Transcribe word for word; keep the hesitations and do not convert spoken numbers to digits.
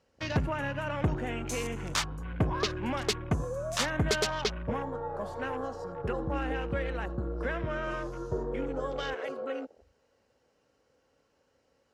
That's why I got on Luke ain't kicking. Money, turn it up, mama. Gon' snap her some dope, her hair gray like a grandma. You know my ice bling.